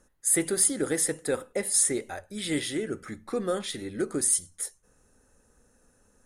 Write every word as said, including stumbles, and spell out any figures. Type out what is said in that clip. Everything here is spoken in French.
C'est aussi le récepteur Fc à IgG le plus commun chez les leucocytes.